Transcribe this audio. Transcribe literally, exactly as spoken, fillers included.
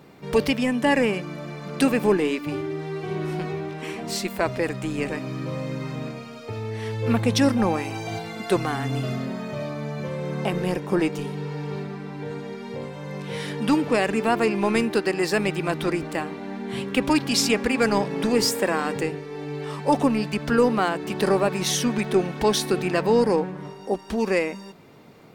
Potevi andare dove volevi. Si fa per dire. Ma che giorno è domani? È mercoledì. Dunque arrivava il momento dell'esame di maturità, che poi ti si aprivano due strade. O con il diploma ti trovavi subito un posto di lavoro, oppure